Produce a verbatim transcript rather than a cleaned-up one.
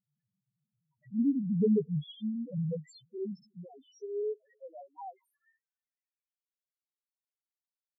We need to begin to pursue and make space in our soul and in our life